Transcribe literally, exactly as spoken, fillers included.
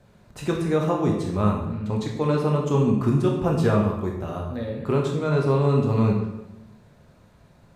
티격태격하고 있지만 음. 정치권에서는 좀 근접한 지향을 갖고 있다. 네. 그런 측면에서는 저는